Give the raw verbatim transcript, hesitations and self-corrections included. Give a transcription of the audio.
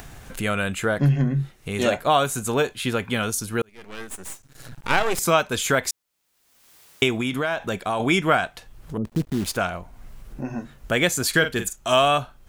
Fiona and Shrek. Mm-hmm. And he's yeah. like, oh, this is lit. She's like, you know, this is really good. What is this? I always thought the Shrek a weed rat, like a weed rat, style. Mm-hmm. But I guess the script it's a